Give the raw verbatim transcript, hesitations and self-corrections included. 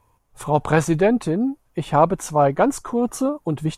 Frau Präsidentin, ich habe zwei ganz kurze und wichtige